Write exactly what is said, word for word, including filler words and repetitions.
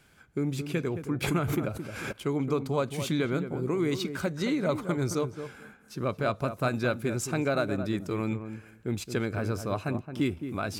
음식해야 되고 불편합니다. 조금 더 도와주시려면 오늘은 외식하지? 라고 하면서 집 앞에 아파트 단지 앞에 있는 상가라든지 또는 음식점에 가셔서 한 끼 맛있게